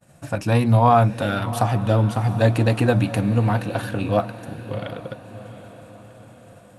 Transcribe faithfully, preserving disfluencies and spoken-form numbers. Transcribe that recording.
فتلاقي ان هو انت مصاحب ده ومصاحب ده كده كده بيكملوا معاك لاخر الوقت و...